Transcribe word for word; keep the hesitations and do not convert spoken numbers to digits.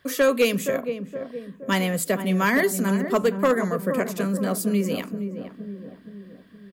Show Game Show. My name is Stephanie Myers, and I'm the public programmer for Touchstone's Nelson Museum.